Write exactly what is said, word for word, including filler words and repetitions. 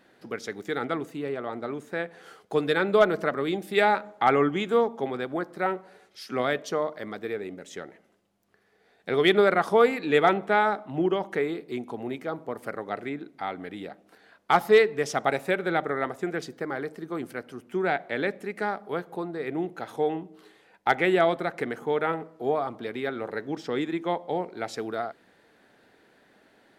su persecución a Andalucía y a los andaluces, condenando a nuestra provincia al olvido, como demuestran los hechos en materia de inversiones. El Gobierno de Rajoy levanta muros que incomunican por ferrocarril a Almería. Hace desaparecer de la programación del sistema eléctrico infraestructuras eléctricas o esconde en un cajón aquellas otras que mejoran o ampliarían los recursos hídricos o la seguridad.